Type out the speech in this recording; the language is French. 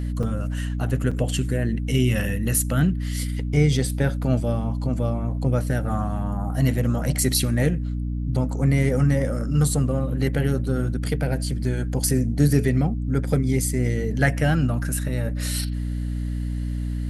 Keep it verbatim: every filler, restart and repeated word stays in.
euh, avec le Portugal et euh, l'Espagne. Et j'espère qu'on va, qu'on va, qu'on va faire un, un événement exceptionnel. Donc, on est, on est, euh, nous sommes dans les périodes de, de préparatifs de, pour ces deux événements. Le premier, c'est la CAN, donc ce serait euh,